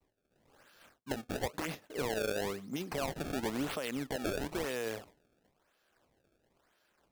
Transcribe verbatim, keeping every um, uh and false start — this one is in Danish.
Men på det, øh, min kæreste fik at vide for enden, den er ikke...